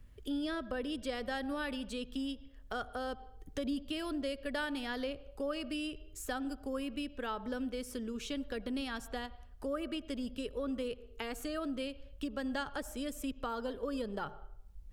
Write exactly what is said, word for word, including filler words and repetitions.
इ'यां बड़ी जैदा नुआढ़ी जेह्की तरीके होंदे कढाने आह्‌ले कोई बी संग कोई बी प्राब्लम दे सलूशन कड्ढने आस्तै कोई बी तरीके होंदे ऐसे होंदे कि बंदा हस्सी हस्सी पागल होई जंदा।